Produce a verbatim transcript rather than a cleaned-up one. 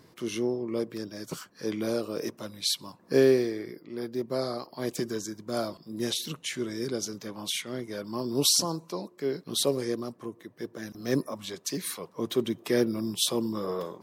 toujours leur bien-être et leur épanouissement. Et les débats ont été des débats bien structurés, les interventions également. Nous sentons que nous sommes réellement préoccupés par un même objectif autour duquel nous nous sommes euh,